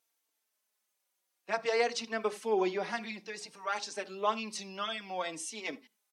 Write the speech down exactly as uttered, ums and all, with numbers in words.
Happy attitude number four, where you're hungry and thirsty for righteousness, that longing to know Him more and see Him.